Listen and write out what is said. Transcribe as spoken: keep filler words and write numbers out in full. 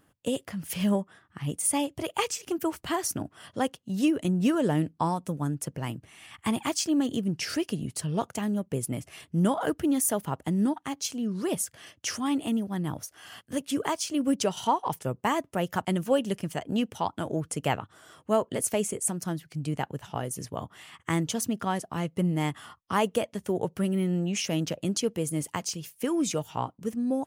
it can feel, I hate to say it, but it actually can feel personal, like you and you alone are the one to blame. And it actually may even trigger you to lock down your business, not open yourself up, and not actually risk trying anyone else. Like you actually would your heart after a bad breakup and avoid looking for that new partner altogether. Well, let's face it, sometimes we can do that with highs as well. And trust me, guys, I've been there. I get the thought of bringing in a new stranger into your business actually fills your heart with more